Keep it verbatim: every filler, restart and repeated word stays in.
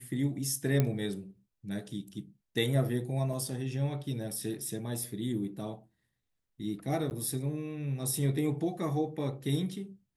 frio extremo mesmo, né? Que, que tem a ver com a nossa região aqui, né? Ser, ser mais frio e tal. E, cara, você não. Assim, eu tenho pouca roupa quente.